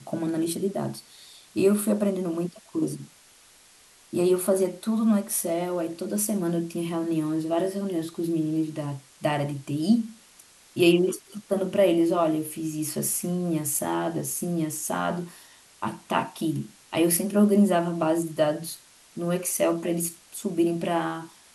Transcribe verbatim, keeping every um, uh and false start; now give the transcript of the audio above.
como analista de dados. E eu fui aprendendo muita coisa. E aí eu fazia tudo no Excel, aí toda semana eu tinha reuniões, várias reuniões com os meninos da, da área de T I, e aí eu ia explicando para eles, olha, eu fiz isso assim, assado, assim, assado, ah, tá aqui. Aí eu sempre organizava a base de dados no Excel para eles subirem para